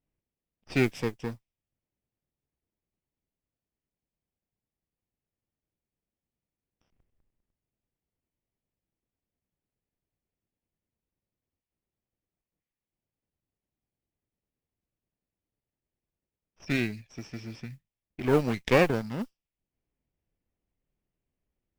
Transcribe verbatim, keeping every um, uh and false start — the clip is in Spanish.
Sí, exacto. Sí, sí, sí, sí, sí. Y luego muy caro, ¿no?